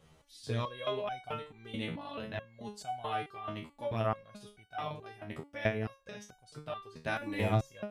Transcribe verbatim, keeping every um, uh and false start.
se oli ollut aika niinku minimaalinen, mutta samaan aikaan niinku kova rangaistus pitää olla ihan niinku periaatteesta, koska tää on tosi tärkeä asia.